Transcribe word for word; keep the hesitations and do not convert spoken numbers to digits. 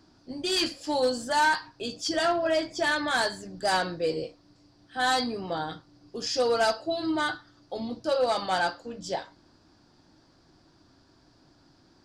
ndifuza ikirahure cy'amazi bwa mbere, hanyuma ushobora kumpa umutobe wa marakuja.